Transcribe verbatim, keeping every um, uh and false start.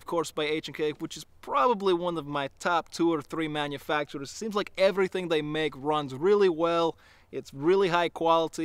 of course, by H and K, which is probably one of my top two or three manufacturers. Seems like everything they make runs really well. It's really high quality.